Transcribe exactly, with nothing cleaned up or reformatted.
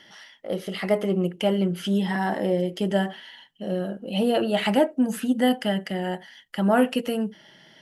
آه، في الحاجات اللي بنتكلم فيها آه، كده. آه، هي هي حاجات مفيدة ك ك كماركتينج.